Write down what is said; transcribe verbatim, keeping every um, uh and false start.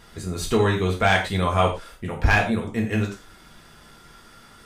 And the story goes back to, you know, how, you know, Pat, you know, in, in the